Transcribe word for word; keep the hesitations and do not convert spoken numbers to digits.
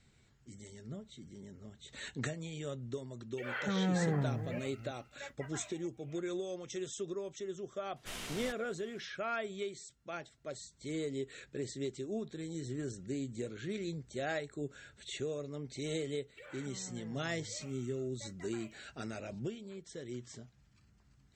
И день и ночь, и день и ночь. Гони ее от дома к дому, тащи с этапа на этап. По пустырю, по бурелому, через сугроб, через ухаб. Не разрешай ей спать в постели. При свете утренней звезды держи лентяйку в черном теле и не снимай с нее узды. Она рабыня и царица.